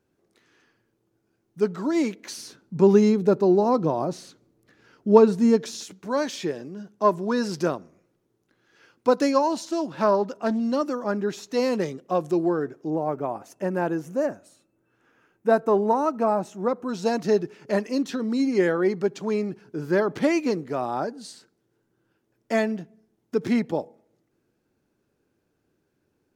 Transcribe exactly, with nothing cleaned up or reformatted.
The Greeks believed that the Logos was the expression of wisdom. But they also held another understanding of the word Logos, and that is this: that the Logos represented an intermediary between their pagan gods and the people.